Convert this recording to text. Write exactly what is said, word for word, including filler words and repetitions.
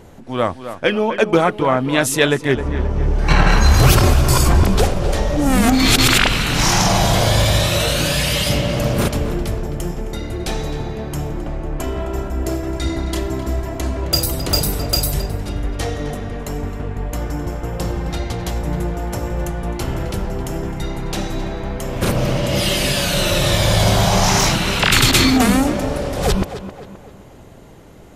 Kura. Eno egbe ha to ami asieleke.